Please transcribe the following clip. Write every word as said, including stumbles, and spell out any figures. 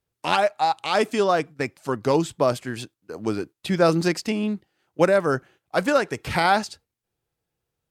I, I I feel like the, for Ghostbusters, was it two thousand sixteen? Whatever. I feel like the cast